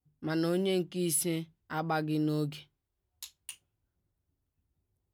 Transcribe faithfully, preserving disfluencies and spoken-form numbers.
mana onye nke ise agbaghị n'oge.